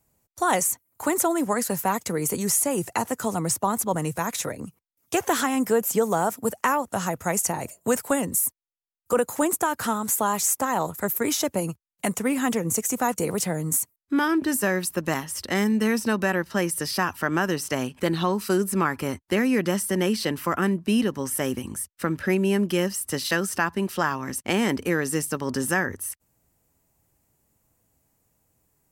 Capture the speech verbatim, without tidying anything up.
Plus, Quince only works with factories that use safe, ethical, and responsible manufacturing. Get the high-end goods you'll love without the high price tag with Quince. Go to quince.com slash style for free shipping and three sixty-five day returns. Mom deserves the best, and there's no better place to shop for Mother's Day than Whole Foods Market. They're your destination for unbeatable savings, from premium gifts to show-stopping flowers and irresistible desserts.